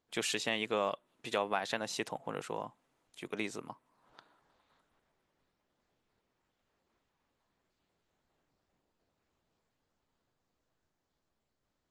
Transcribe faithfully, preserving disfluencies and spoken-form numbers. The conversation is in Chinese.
就实现一个比较完善的系统，或者说，举个例子嘛。